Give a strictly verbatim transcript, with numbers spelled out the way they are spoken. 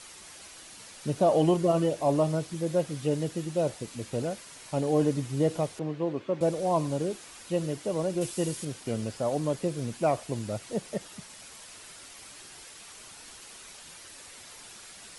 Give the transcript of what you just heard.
Mesela olur da hani Allah nasip ederse cennete gidersek mesela hani öyle bir dilek hakkımız olursa ben o anları cennette bana gösterilsin istiyorum mesela. Onlar kesinlikle aklımda.